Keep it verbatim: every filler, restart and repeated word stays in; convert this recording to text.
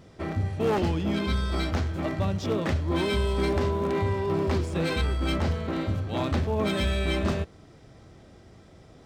For you, a bunch of roses, one for him.